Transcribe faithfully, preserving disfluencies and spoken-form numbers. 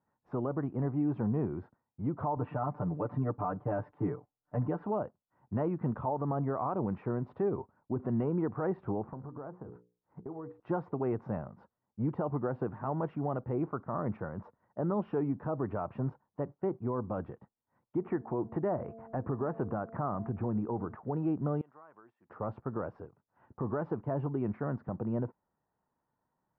Celebrity interviews or news, you call the shots on what's in your podcast queue. And guess what? Now you can call them on your auto insurance too with the Name Your Price tool from Progressive. It works just the way it sounds. You tell Progressive how much you want to pay for car insurance, and they'll show you coverage options that fit your budget. Get your quote today at Progressive dot com to join the over twenty-eight million drivers who trust Progressive. Progressive Casualty Insurance Company and